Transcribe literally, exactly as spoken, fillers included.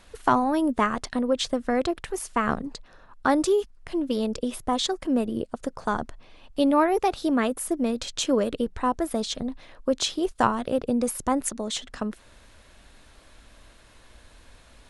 Following that on which the verdict was found, Undy convened a special committee of the club in order that he might submit to it a proposition which he thought it indispensable should come.